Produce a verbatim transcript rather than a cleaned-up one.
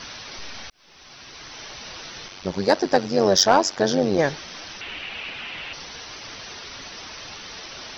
Нахуя ты так делаешь, а? Скажи мне.